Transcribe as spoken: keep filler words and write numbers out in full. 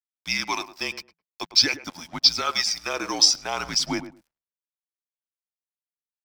be able to think objectively, which is obviously not at all synonymous with